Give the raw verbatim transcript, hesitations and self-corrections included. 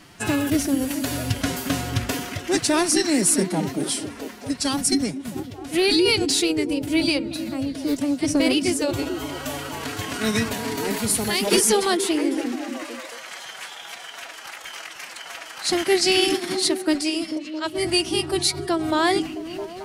Thank you so much. कोई chance ही नहीं इससे कम कुछ, कोई चांस ही नहीं। Brilliant, Srinidhi, brilliant. Thank you, thank you so much. Very deserving. Srinidhi, thank you so much. Thank you so much, Srinidhi. Shankar ji, शफकत जी, आपने देखी कुछ कमाल